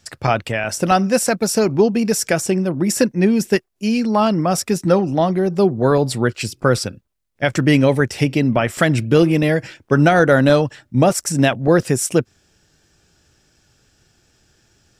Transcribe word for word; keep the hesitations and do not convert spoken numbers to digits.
Podcast, and on this episode we'll be discussing the recent news that Elon Musk is no longer the world's richest person. After being overtaken by French billionaire Bernard Arnault, Musk's net worth has slipped